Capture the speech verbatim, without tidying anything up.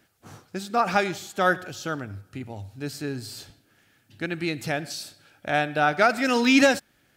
This is not how you start a sermon, people. This is going to be intense, and uh, God's going to lead us